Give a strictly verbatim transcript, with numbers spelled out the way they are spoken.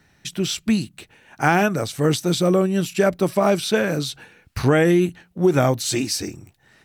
to speak. And as First Thessalonians chapter five says, pray without ceasing.